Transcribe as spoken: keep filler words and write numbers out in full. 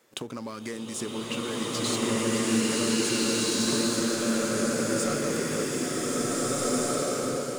talking about getting disabled children into school.